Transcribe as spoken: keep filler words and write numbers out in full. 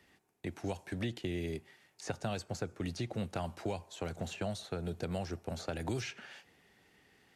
les pouvoirs publics et certains responsables politiques ont un poids sur la conscience, notamment je pense à la gauche.